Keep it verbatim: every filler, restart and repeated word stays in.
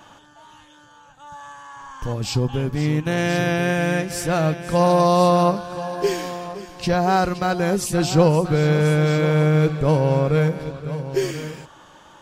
پاشو ببینه سقا که هر ملسه شابه داره